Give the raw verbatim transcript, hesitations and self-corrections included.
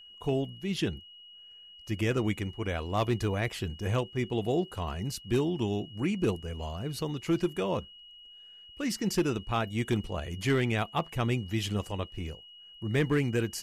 called Vision. Together we can put our love into action to help people of all kinds build or rebuild their lives on the truth of God. Please consider the part you can play during our upcoming Vision-a-thon appeal, remembering that it's